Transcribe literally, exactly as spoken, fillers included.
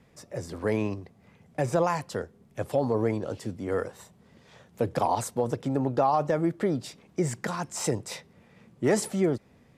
as the rain, as the latter, and former rain unto the earth. The gospel of the kingdom of God that we preach is God-sent. Yes, viewers,